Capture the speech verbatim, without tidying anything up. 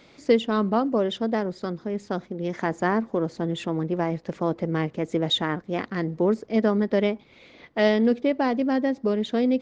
سه‌شنبه بارش‌ها در استان‌های ساحلی خزر، خراسان شمالی و ارتفاعات مرکزی و شرقی انبرز ادامه داره. نکته بعدی بعد از بارش‌های اینه